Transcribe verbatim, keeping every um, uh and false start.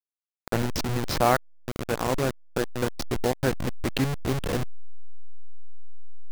Können Sie mir sagen, wie Ihre Arbeitszeit letzte Woche mit Beginn und Ende